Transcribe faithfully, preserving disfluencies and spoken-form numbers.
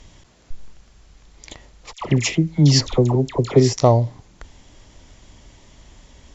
включить диско группа кристалл